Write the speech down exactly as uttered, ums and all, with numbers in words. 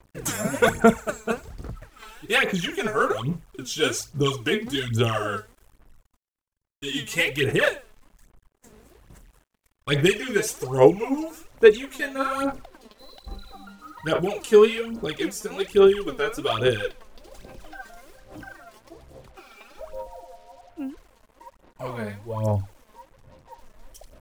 Yeah, because you can hurt them. It's just those big dudes are that you can't get hit. Like they do this throw move that you can uh, that won't kill you, like instantly kill you, but that's about it. Okay, well.